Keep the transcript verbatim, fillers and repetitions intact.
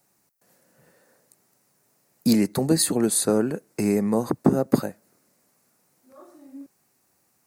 Il est tombé sur le sol et est mort peu après.